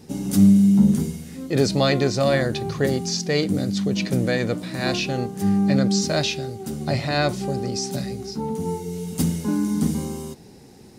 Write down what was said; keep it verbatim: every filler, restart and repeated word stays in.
It is my desire to create statements which convey the passion and obsession I have for these things.